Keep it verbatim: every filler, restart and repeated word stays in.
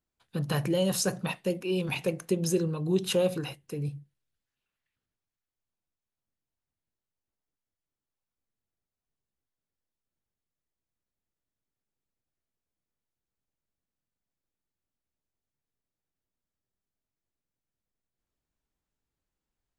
فانت هتلاقي نفسك محتاج ايه، محتاج تبذل مجهود شوية في الحتة دي.